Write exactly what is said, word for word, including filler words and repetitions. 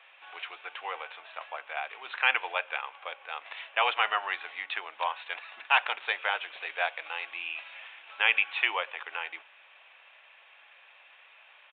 which was the toilets and stuff like that. It was kind of a letdown, but um, that was my memories of U two in Boston back on Saint Patrick's Day back in ninety, ninety-two, I think, or ninety.